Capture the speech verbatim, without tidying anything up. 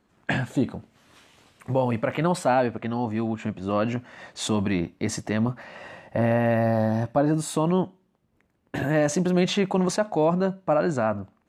ficam. Bom, e para quem não sabe, para quem não ouviu o último episódio sobre esse tema, é... paralisia do sono é simplesmente quando você acorda paralisado.